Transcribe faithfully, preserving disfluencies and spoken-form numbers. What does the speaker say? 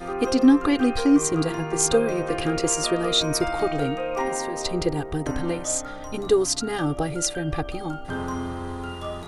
It did not greatly please him to have the story of the Countess's relations with Quadling, as first hinted at by the police, endorsed now by his friend Papillon.